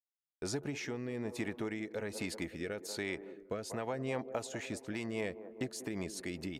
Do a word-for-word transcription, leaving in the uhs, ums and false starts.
запрещенные на территории Российской Федерации по основаниям осуществления экстремистской деятельности.